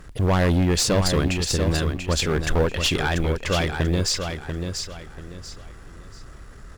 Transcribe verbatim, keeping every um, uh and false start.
And why are you yourself so interested in them? Was her retort as she eyed him with dry grimness.